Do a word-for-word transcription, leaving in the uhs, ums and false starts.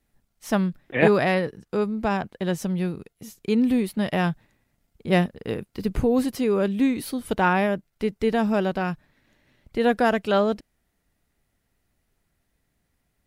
som ja. jo er åbenbart, eller som jo indlysende er ja, øh, det, det positive og lyset for dig, og det det, der holder dig, det der gør dig glad.